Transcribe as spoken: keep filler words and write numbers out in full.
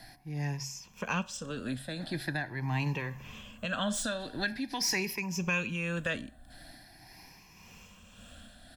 Yes, absolutely. Thank you for that reminder. And also, when people say things about you that